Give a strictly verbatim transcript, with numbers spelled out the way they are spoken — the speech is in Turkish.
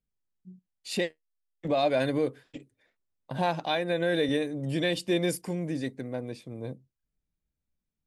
Şey gibi abi hani bu ha aynen öyle. Ge- Güneş, deniz, kum diyecektim ben de şimdi.